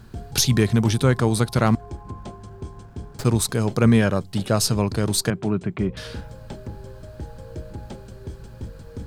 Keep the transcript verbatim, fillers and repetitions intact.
příběh, nebo že to je kauza, která ruského premiéra, týká se velké ruské politiky.